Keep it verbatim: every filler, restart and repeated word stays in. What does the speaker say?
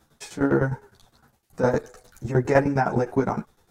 sure that you're getting that liquid on